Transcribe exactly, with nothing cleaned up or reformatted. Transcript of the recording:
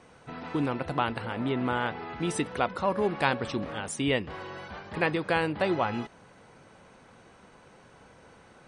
ผู้นำรัฐบาลทหารเมียนมามีสิทธิ์กลับเข้าร่วมการประชุมอาเซียนขณะเดียวกันไต้หวัน